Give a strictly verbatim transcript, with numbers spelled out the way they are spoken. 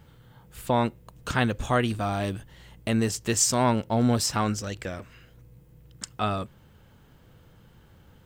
funk kind of party vibe, and this this song almost sounds like a, a